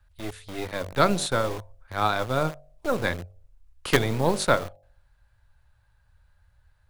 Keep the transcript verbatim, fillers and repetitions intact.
If ye have done so, however, well then, kill him also.